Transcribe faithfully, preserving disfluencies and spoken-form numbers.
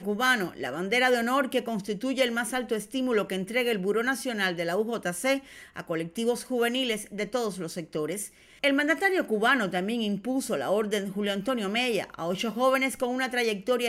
cubano, la bandera de honor que constituye el más alto estímulo que entrega el Buró Nacional de la U J C a colectivos juveniles de todos los sectores. El mandatario cubano también impuso la Orden Julio Antonio Mella a ocho jóvenes con una trayectoria